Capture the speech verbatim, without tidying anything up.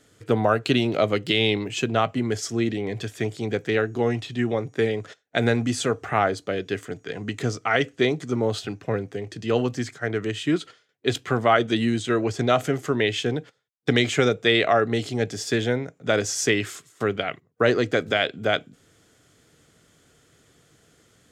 The marketing of a game should not be misleading into thinking that they are going to do one thing and then be surprised by a different thing. Because I think the most important thing to deal with these kind of issues is provide the user with enough information to make sure that they are making a decision that is safe for them, right? Like that, that, that